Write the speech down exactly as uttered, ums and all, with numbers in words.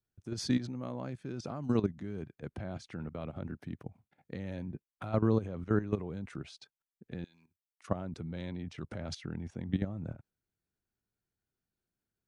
at this season of my life is I'm really good at pastoring about one hundred people. And I really have very little interest in trying to manage or pastor anything beyond that.